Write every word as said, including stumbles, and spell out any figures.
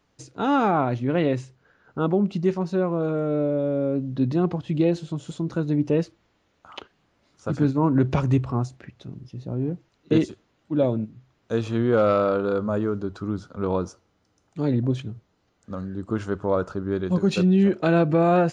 Ah, j'ai eu Reyes. Un bon petit défenseur euh, de D un portugais, soixante-treize de vitesse. Ça Il fait... peut se vendre. Le Parc des Princes, putain, c'est sérieux. Et, Et Oulaon. Et j'ai eu euh, le maillot de Toulouse, le rose. Ouais, il est beau celui-là. Donc du coup, je vais pouvoir attribuer les On deux. On continue à la base.